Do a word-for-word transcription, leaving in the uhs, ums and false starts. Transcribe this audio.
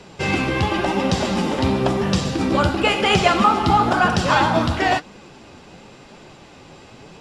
¿Por qué te llaman borracha?